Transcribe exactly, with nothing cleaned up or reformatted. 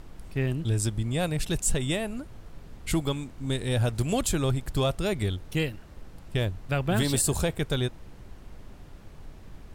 כן. לאיזה בניין, יש לציין שהוא גם, הדמות שלו היא קטועת רגל. כן. כן. והיא משוחקת על יד...